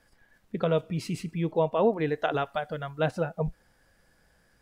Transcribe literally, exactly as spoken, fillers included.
Tapi kalau P C C P U kurang power, boleh letak lapan atau enam belas lah.